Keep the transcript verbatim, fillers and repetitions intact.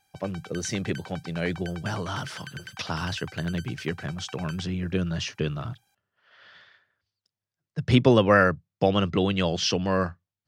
up on the same people come up to you now going, well, lad, fucking class, you're playing, maybe if you're playing with Stormzy, you're doing this, you're doing that. The people that were bombing and blowing you all summer